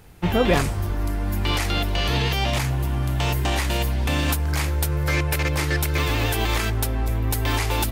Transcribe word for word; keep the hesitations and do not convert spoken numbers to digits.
Probiamo.